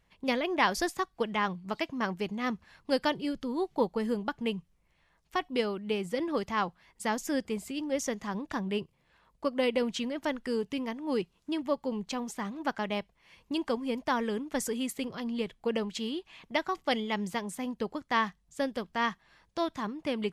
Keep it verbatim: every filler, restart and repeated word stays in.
nhà lãnh đạo xuất sắc của Đảng và Cách mạng Việt Nam, người con ưu tú của quê hương Bắc Ninh. Phát biểu đề dẫn hội thảo, giáo sư tiến sĩ Nguyễn Xuân Thắng khẳng định, cuộc đời đồng chí Nguyễn Văn Cừ tuy ngắn ngủi nhưng vô cùng trong sáng và cao đẹp. Những cống hiến to lớn và sự hy sinh oanh liệt của đồng chí đã góp phần làm rạng danh Tổ quốc ta, dân tộc ta, tô thắm thêm lịch